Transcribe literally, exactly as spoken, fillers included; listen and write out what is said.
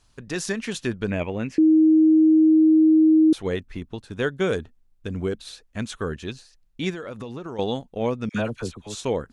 Disinterested benevolence persuade people to their good than whips and scourges, either of the literal or the metaphysical sort.